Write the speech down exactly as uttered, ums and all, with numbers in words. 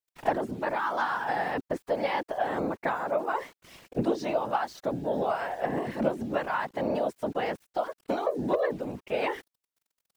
розбирала пістолет Макарова. Дуже його важко було розбирати мені особисто. Ну, були думки.